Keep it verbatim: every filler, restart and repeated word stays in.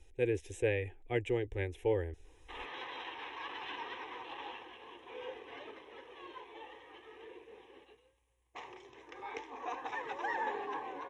That is to say, our joint plans for him.